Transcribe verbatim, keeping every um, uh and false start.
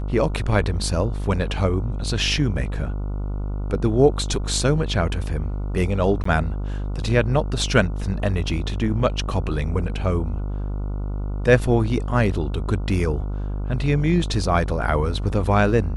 He occupied himself when at home as a shoemaker, but the walks took so much out of him, being an old man, that he had not the strength and energy to do much cobbling when at home. Therefore he idled a good deal, and he amused his idle hours with a violin,